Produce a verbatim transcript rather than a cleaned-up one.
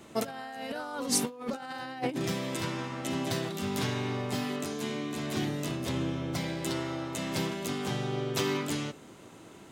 tijd alles voorbij.